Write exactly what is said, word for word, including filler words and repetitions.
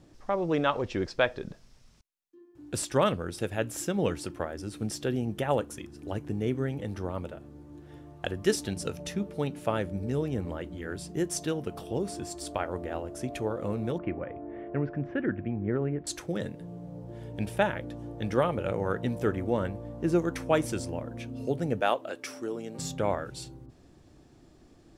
Probably not what you expected. Astronomers have had similar surprises when studying galaxies like the neighboring Andromeda. At a distance of two point five million light-years, it's still the closest spiral galaxy to our own Milky Way, and was considered to be nearly its twin. In fact, Andromeda, or M thirty-one, is over twice as large, holding about a trillion stars.